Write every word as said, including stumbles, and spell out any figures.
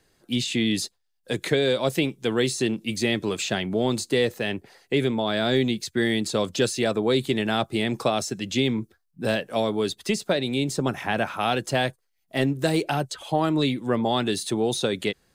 issues occur. I think the recent example of Shane Warne's death and even my own experience of just the other week in an R P M class at the gym that I was participating in, someone had a heart attack, and they are timely reminders to also get